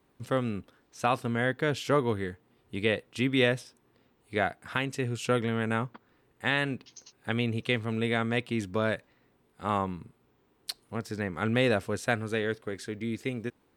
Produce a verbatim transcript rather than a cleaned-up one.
from South America struggle here. You get G B S, you got Heinze, who's struggling right now, and I mean he came from Liga M X, but um, what's his name? Almeida for San Jose Earthquakes. So do you think that